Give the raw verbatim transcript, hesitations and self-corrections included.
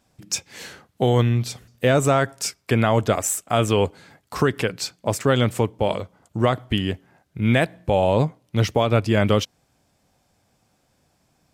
Und er sagt genau das. Also Cricket, Australian Football, Rugby, Netball, eine Sportart, die ja in Deutschland